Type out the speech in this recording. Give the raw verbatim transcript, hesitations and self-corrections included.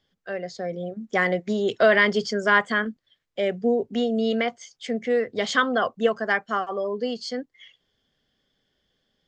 Öyle söyleyeyim. Yani bir öğrenci için zaten e, bu bir nimet. Çünkü yaşam da bir o kadar pahalı olduğu için